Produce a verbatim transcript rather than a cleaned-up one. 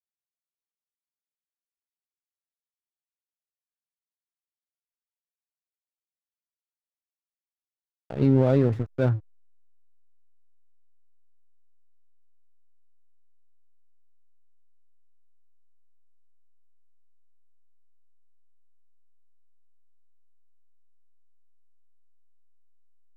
ايوه ايوه شفتها.